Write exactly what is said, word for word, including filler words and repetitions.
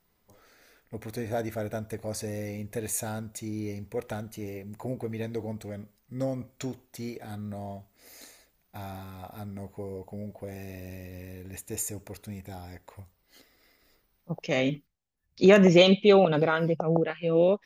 l'opportunità di fare tante cose interessanti e importanti e comunque mi rendo conto che non tutti hanno, ah, hanno co- comunque le stesse opportunità, ecco. Ok. Io ad esempio una grande paura che ho